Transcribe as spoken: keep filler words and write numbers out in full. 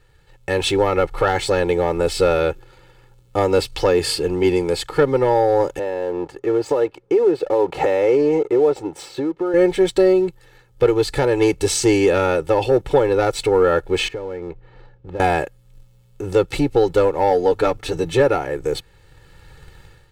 and she wound up crash landing on this uh on this place and meeting this criminal, and it was like, it was okay. It wasn't super interesting, but it was kind of neat to see. Uh, the whole point of that story arc was showing that the people don't all look up to the Jedi. This